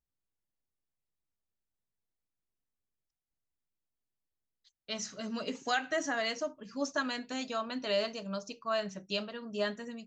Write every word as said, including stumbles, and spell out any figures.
Es, es muy fuerte saber eso. Justamente yo me enteré del diagnóstico en septiembre, un día antes de mi